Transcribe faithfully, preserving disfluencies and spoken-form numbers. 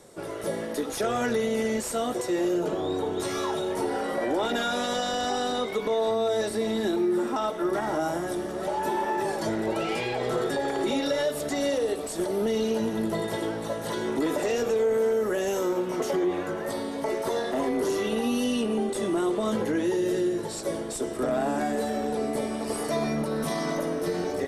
To Charlie Sawtell, one of the boys in Hot Ride, he left it to me with Heather Roundtree and Jean, to my wondrous surprise.